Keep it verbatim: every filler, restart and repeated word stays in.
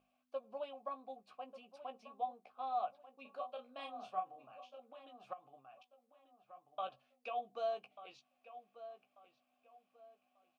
The Royal Rumble twenty twenty-one card. We've got the men's Rumble match, the women's Rumble match, the women's Rumble match. Goldberg is Goldberg is Goldberg.